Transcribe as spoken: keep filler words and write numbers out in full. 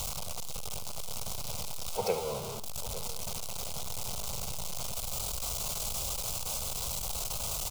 お手頃に。